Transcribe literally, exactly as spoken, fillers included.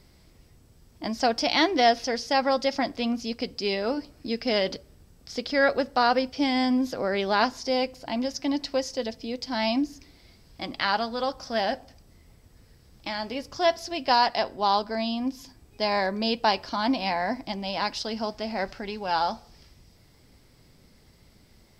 And so to end this, there's several different things you could do. You could secure it with bobby pins or elastics. I'm just going to twist it a few times and add a little clip. And these clips we got at Walgreens. They're made by Conair, and they actually hold the hair pretty well.